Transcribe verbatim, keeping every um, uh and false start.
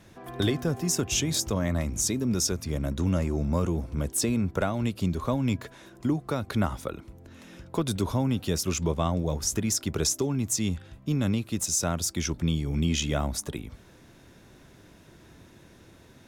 Leta tisoč šeststo enainsedemdeset je na Dunaju umrl mecen, pravnik in duhovnik Luka Knafel. Kot duhovnik je služboval v avstrijski prestolnici in na neki cesarski župniji v nižji Avstriji.